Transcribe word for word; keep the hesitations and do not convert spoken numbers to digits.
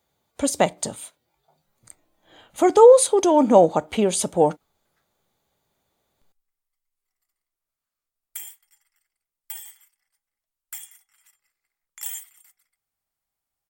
Perspective. For those who don't know what peer support